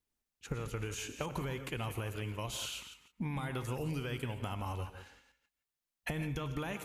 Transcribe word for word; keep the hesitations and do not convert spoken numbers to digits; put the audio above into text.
Zodat er dus elke week een aflevering was, maar dat we om de week een opname hadden. En dat blijkt